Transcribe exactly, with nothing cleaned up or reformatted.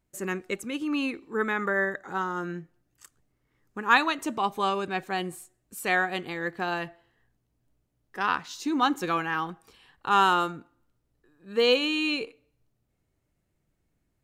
And I'm, it's making me remember um, when I went to Buffalo with my friends Sarah and Erica, gosh, two months ago now. Um, they